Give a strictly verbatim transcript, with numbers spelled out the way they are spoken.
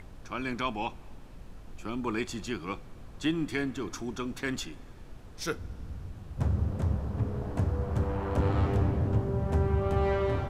传令张博，全部雷器集合，今天就出征天启。是。